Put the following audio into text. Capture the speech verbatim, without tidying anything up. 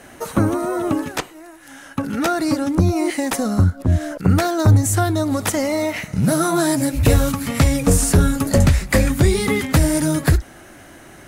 머리론 이해해도 말로는 설명 못해. 너와 난 병행선 그 위를 따로 그